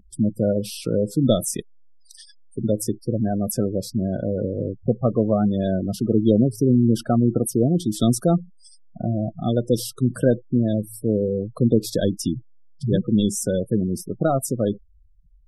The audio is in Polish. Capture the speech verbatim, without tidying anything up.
też fundację. Fundację, która miała na celu właśnie propagowanie naszego regionu, w którym mieszkamy i pracujemy, czyli Śląska, ale też konkretnie w kontekście I T, czyli jako miejsce, fajne miejsce do pracy w I T.